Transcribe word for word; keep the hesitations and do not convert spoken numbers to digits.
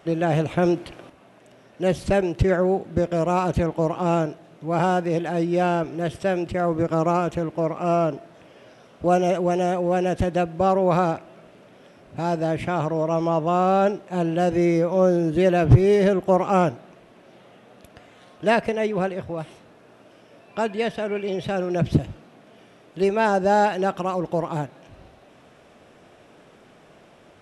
لله الحمد. نستمتع بقراءة القرآن، وهذه الأيام نستمتع بقراءة القرآن ونتدبرها. هذا شهر رمضان الذي أنزل فيه القرآن. لكن أيها الإخوة، قد يسأل الإنسان نفسه: لماذا نقرأ القرآن؟